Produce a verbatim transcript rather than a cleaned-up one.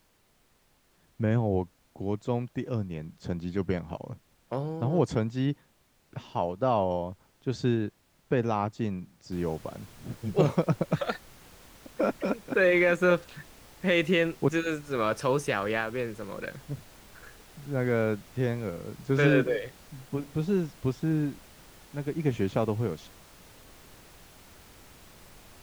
没有，我国中第二年成绩就变好了，然后哦，我成绩好到哦，就是被拉进资优班。哇，这一个是黑天，我就是什么丑小鸭变什么的。那个天鹅就是对对对，不不是不是那个一个学校都会有